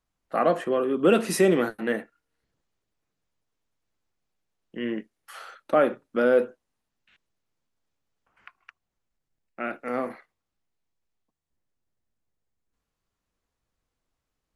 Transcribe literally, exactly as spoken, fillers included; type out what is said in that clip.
تعرفش برضه بيقول لك في سينما هناك. امم. طيب ب- اه آه.